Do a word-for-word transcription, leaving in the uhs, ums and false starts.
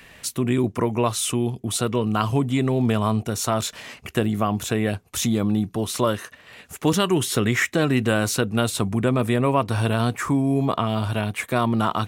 studiu Proglasu usedl na hodinu Milan Tesař, který vám přeje příjemný poslech. V pořadu Slyšte lidé se dnes budeme věnovat hráčům a hráčkám na